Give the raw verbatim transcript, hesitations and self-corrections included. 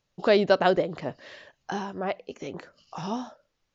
Hoe kan je dat nou denken? Uh, maar ik denk, oh,